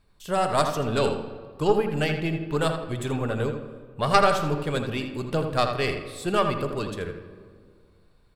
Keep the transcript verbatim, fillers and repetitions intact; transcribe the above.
రాష్ట్రంలో Covid nineteen పునః విజృంభణను మహారాష్ట్ర ముఖ్యమంత్రి ఉద్ధవ్ ఠాక్రే సునామీతో పోల్చారు.